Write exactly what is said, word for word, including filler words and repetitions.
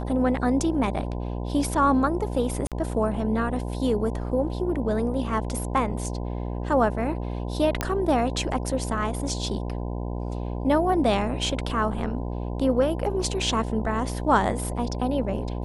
and when Undie met it, he saw among the faces before him not a few with whom he would willingly have dispensed. However, he had come there to exercise his cheek. No one there should cow him. The wig of Mister Chaffanbrass was, at any rate,